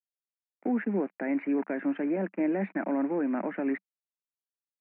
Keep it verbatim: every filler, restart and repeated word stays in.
Kuusi vuotta ensijulkaisunsa jälkeen läsnäolon voima osallistuu